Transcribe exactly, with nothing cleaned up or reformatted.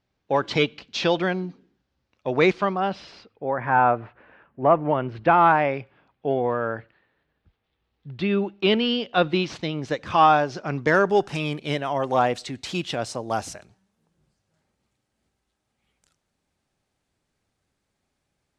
or take children away from us, or have loved ones die, or do any of these things that cause unbearable pain in our lives to teach us a lesson.